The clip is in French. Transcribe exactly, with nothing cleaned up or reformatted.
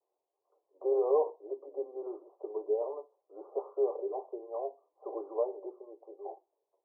Dès lors, l'épidémiologiste moderne, le chercheur et l'enseignant se rejoignent définitivement.